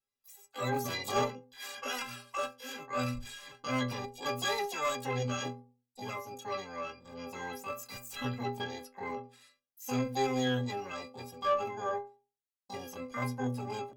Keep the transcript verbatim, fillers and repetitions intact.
Thursday, June Today is July twenty-ninth, twenty twenty-one, and as always, let's get started with today's quote. Some failure in life is inevitable. It is impossible to live